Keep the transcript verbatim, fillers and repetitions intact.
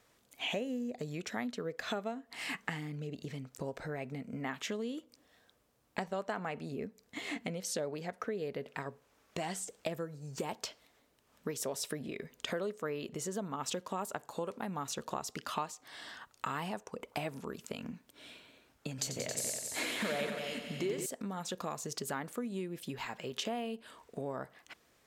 Hey, are you trying to recover and maybe even fall pregnant naturally? I thought that might be you. And if so, we have created our best ever yet resource for you. Totally free. This is a masterclass. I've called it my masterclass because I have put everything into this, right? This masterclass is designed for you if you have H A or